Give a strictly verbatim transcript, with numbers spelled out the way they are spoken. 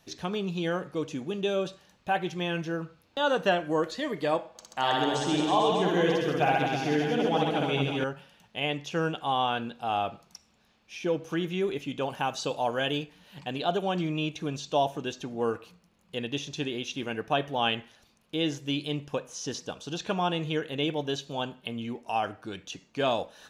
Just come in here, go to Windows, Package Manager. Now that that works, here we go. Uh, you'll see all of your various different packages here. You're going to want to come in here and turn on uh, Show Preview if you don't have so already. And the other one you need to install for this to work, in addition to the H D render pipeline, is the input system. So just come on in here, enable this one, and you are good to go.